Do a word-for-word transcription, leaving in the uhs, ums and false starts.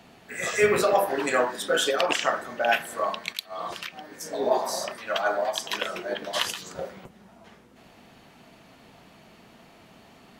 it, it was awful, you know, especially I was trying to come back from um, a loss. You know, I lost, you know, I had lost.